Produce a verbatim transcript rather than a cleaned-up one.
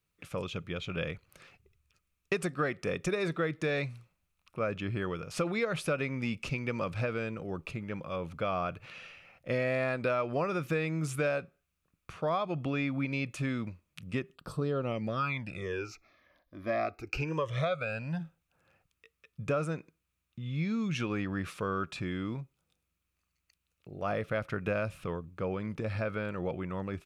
fellowship yesterday. It's a great day. Today's a great day. Glad you're here with us. So we are studying the kingdom of heaven or kingdom of God. And uh, one of the things that probably we need to get clear in our mind is that the kingdom of heaven doesn't usually refer to life after death or going to heaven or what we normally